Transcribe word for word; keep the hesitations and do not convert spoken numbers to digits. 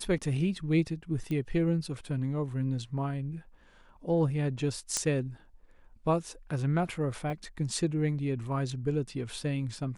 Inspector Heat waited with the appearance of turning over in his mind all he had just said, but, as a matter of fact, considering the advisability of saying something